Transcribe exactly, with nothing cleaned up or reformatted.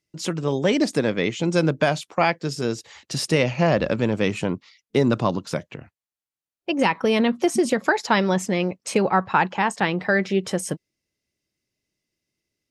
sort of the latest innovations and the best practices to stay ahead of innovation in the public sector. Exactly. And if this is your first time listening to our podcast, I encourage you to subscribe.